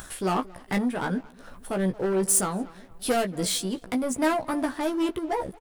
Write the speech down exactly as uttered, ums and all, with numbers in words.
flock and run, for an old sow cured the sheep and is now on the highway to wealth.